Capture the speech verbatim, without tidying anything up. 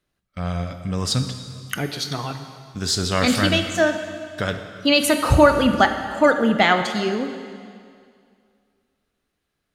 Uh, Millicent? I just nod. This is our and friend. And he makes a... Go ahead. He makes a courtly, ble- courtly bow to you.